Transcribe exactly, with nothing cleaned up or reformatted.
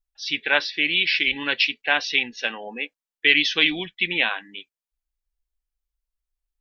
si trasferisce in una città senza nome per i suoi ultimi anni.